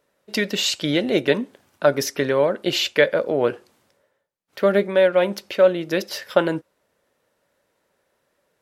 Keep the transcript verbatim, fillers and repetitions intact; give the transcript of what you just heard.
Tú de scia ligean agus go leor uisce a ól. Tuairig mé roinnt peolaí duit chun an